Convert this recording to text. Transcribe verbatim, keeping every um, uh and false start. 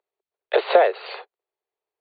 Assess.